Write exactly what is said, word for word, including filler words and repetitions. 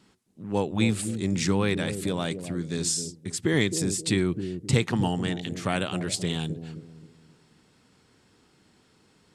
what we've enjoyed, I feel like, through this experience is to take a moment and try to understand